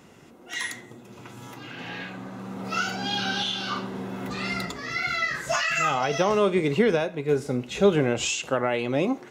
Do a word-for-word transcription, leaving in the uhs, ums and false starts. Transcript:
Now, I don't know if you could hear that because some children are screaming.